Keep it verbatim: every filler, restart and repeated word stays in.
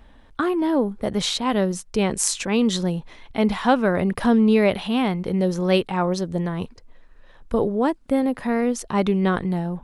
I know that the shadows dance strangely and hover and come near at hand in those late hours of the night. But what then occurs, I do not know.